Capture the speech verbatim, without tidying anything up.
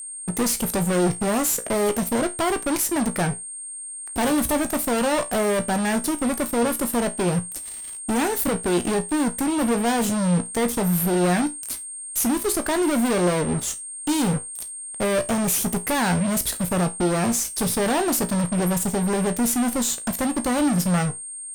της σκεφτοβοήθειας, ε, τα θεωρώ πάρα πολύ σημαντικά. Παρ' όλα αυτά δεν τα θεωρώ ε, πανάκια και δεν τα θεωρώ αυτοθεραπεία. Οι άνθρωποι οι οποίοι τείνουν να διαβάζουν τέτοια βιβλία συνήθως το κάνουν για δύο λόγους. Ή ε, ενισχυτικά μιας ψυχοθεραπείας, και χαιρόμαστε τον έχουν διαβάσει τέτοια βιβλία, γιατί συνήθως αυτό είναι και το έμβασμα